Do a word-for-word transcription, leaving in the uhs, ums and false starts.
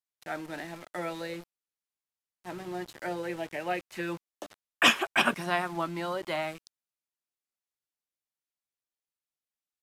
So I'm going to have it early. Have my lunch early like I like to. Because I have one meal a day.